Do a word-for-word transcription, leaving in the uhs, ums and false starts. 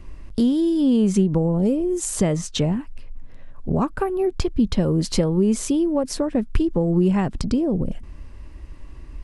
"Easy, boys," says Jack. "Walk on your tippy toes till we see what sort of people we have to deal with."